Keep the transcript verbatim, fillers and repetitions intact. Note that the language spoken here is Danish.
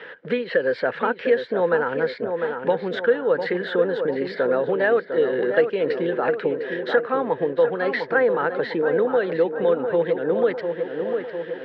viser det sig fra Kirsten Normann Andersen, hvor hun skriver til sundhedsministeren, og hun er jo et øh, regeringslille vagthund, så kommer hun, hvor hun er ekstremt aggressiv, og nu må I lukke munden på hende, og nu må I